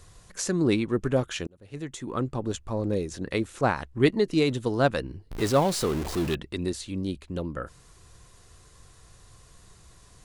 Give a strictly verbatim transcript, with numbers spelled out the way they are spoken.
Facsimile reproduction of a hitherto unpublished Polonaise in A-flat, written at the age of eleven, is also included in this unique number.